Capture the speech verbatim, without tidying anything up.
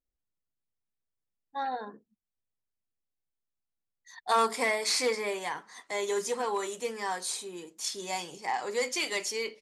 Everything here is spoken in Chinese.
嗯。OK，是这样。呃，有机会我一定要去体验一下。我觉得这个其实